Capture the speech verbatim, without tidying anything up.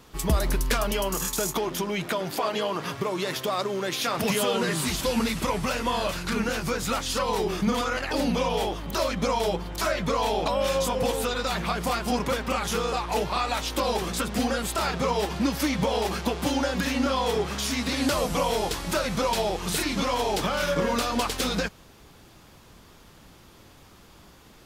Mare cât canion, stă în colțul lui ca un fanion. Bro, ești doar un eșantion. Poți să rezisti omnii problemă când ne vezi la show. Numără un bro, doi bro, trei bro, oh. Sau poți să ne dai high five-uri pe plajă la Ohalașto. Să spunem stai bro, nu fi bo, că punem din nou și din nou bro. Dă-i bro, zi bro, hey. Rulăm atât de